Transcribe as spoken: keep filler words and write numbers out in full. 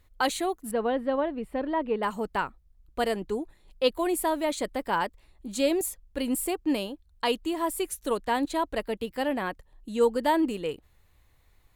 अशोक जवळजवळ विसरला गेला होता, परंतु एकोणिसाव्या शतकात जेम्स प्रिन्सेपने ऐतिहासिक स्त्रोतांच्या प्रकटीकरणात योगदान दिले.